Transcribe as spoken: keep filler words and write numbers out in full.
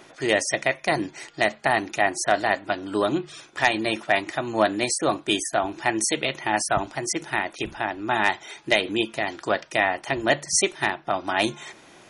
เพื่อสกัดกั้นและต้านการสอลาดบังหลวงภายในแขวงคำมวนในช่วงปีสองพันสิบเอ็ดหาสองพันสิบห้าที่ผ่านมาได้มีการกวดกาทั้งหมดสิบห้าเป้าหมาย